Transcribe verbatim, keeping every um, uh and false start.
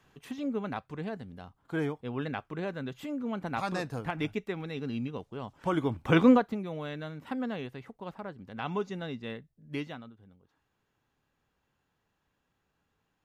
추징금은 납부를 해야 됩니다. 그래요? 예, 원래 납부를 해야 되는데 추징금은 다 납부 다, 다 냈기 때문에 이건 의미가 없고요. 벌금. 벌금 같은 경우에는 사면에 의해서 효과가 사라집니다. 나머지는 이제 내지 않아도 되는 거죠.